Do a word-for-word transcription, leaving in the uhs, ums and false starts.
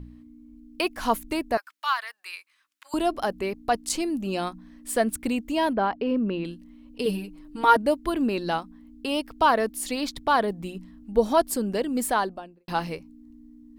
ਇੱਕ ਹਫ਼ਤੇ ਤੱਕ ਭਾਰਤ ਦੇ ਪੂਰਬ ਅਤੇ ਪੱਛਮ ਦੀਆਂ ਸੰਸਕ੍ਰਿਤੀਆਂ ਦਾ ਇਹ ਮੇਲ, ਇਹ ਮਾਧਵਪੁਰ ਮੇਲਾ, ਏਕ ਭਾਰਤ ਸ਼੍ਰੇਸ਼ਠ ਭਾਰਤ ਦੀ ਬਹੁਤ ਸੁੰਦਰ ਮਿਸਾਲ ਬਣ ਰਿਹਾ ਹੈ।